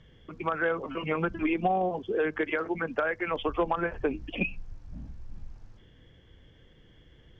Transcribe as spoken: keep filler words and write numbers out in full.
La última reunión que tuvimos, eh, quería argumentar de que nosotros más le